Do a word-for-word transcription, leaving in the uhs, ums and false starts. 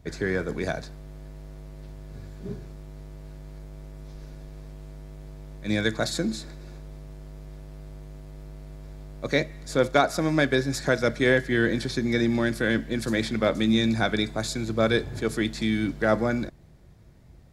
criteria that we had. Any other questions? Okay, so I've got some of my business cards up here. If you're interested in getting more inf information about Minion, have any questions about it, feel free to grab one.